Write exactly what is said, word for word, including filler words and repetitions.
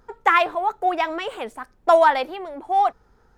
ใจเพราะว่ากูยังไม่เห็นสักตัวเลยที่มึงพูด